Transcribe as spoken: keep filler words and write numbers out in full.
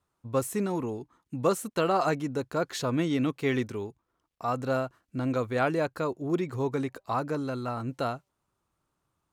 ಬಸ್ಸಿನವ್ರು bus ತಡಾ ಆಗಿದ್ದಕ್ಕ ಕ್ಷಮೆ ಏನೋ ಕೇಳಿದ್ರು ಆದ್ರ ನಂಗ ವ್ಯಾಳ್ಯಾಕ್ಕ ಊರಿಗ್ ಹೋಗಲಿಕ್ ಆಗಲ್ಲಲಾ ಅಂತ.